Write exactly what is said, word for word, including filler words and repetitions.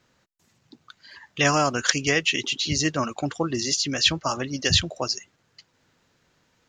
L'erreur de Krigage est utilisée dans le contrôle des estimations par validation croisée.